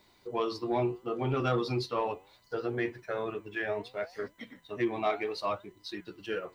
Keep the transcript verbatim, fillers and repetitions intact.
was the one the window that was installed doesn't meet the code of the jail inspector, so he will not give us occupancy to the jail.